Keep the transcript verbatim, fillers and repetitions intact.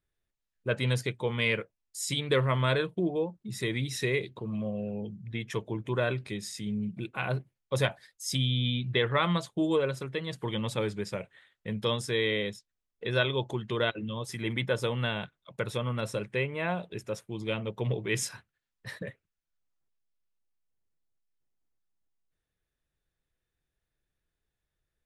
La tienes que comer sin derramar el jugo y se dice, como dicho cultural, que sin, ah, o sea, si derramas jugo de la salteña es porque no sabes besar. Entonces, es algo cultural, ¿no? Si le invitas a una persona una salteña, estás juzgando cómo besa.